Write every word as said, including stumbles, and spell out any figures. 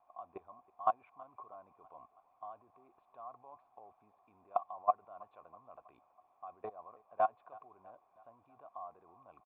അദ്ദേഹം ആയുഷ്മാൻ ഖുറാനയ്ക്കൊപ്പം ആദ്യത്തെ star box office India award ദാന ചടങ്ങും നടത്തി. അവിടെ അവർ രാജ് കപൂറിന് സംഗീത ആദരവും നൽകി.